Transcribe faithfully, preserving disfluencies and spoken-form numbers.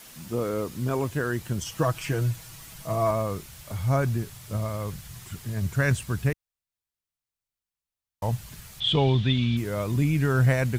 the military construction, uh, H U D uh, and transportation. So the uh, leader had to